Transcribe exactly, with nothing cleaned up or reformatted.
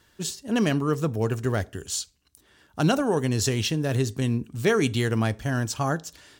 and a member of the board of directors. Another organization that has been very dear to my parents' hearts